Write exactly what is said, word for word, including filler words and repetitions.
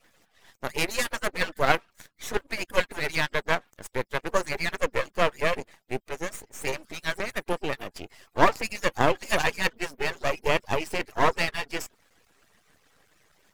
Now area under the bell curve should be equal to area under the spectrum, because area under the bell curve here represents same thing as the total energy. One thing is that earlier I had this bell like that, I said all the energies